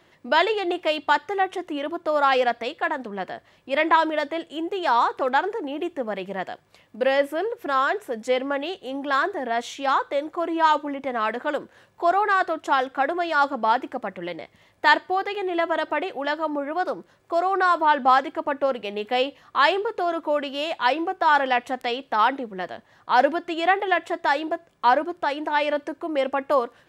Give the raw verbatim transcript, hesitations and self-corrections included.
பலி எண்ணிக்கை பத்து லட்சத்து இருபத்தோராயிரத்தை கடந்துள்ளது. இரண்டாம் இடத்தில் இந்தியா தொடர்ந்து நீடித்து வருகிறது. Brazil, France, Germany, England, Russia, தென்கொரியா உள்ளிட்ட நாடுகளும் கொரோனா தொற்றால் கடுமையாக பாதிக்கப்பட்டுள்ளன. தற்போதைய நிலவரப்படி உலகம் முழுவதும் கொரோனாவால் பாதிக்கப்பட்டோர் எண்ணிக்கை ஐம்பத்தோரு கோடியே ஐம்பத்தாறு லட்சத்தை தாண்டியுள்ளது. அறுபத்தி இரண்டு லட்சத்து ஐம்பத் அறுபத்தி ஐந்தாயிரத்துக்கும் மேற்பட்டோர்